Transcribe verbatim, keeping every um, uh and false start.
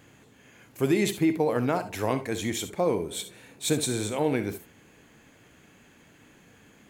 For these people are not drunk as you suppose, since it is only the